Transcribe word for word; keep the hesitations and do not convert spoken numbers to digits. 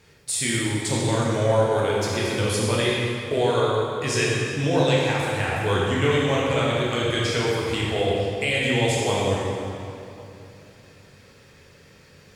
to to learn more or to, to get to know somebody? Or is it more like half and half, where you know you want to put on a good, a good show for people and you also want to learn more?